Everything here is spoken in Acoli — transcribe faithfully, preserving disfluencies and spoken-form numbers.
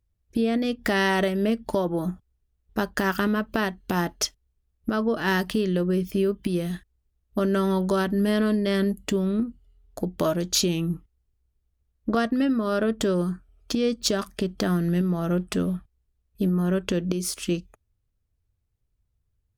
pien i kare me kobo pa kaka mapatpat ma gua ki i lobo Ethiopia onongo got meno nen tung kupoto ceng. Got me Moroto tye cok ki taun me Moroto i Moroto district.